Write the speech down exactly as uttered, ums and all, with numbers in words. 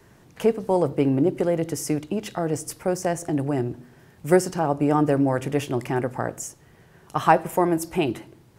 Capable of being manipulated to suit each artist's process and whim, versatile beyond their more traditional counterparts. A high-performance paint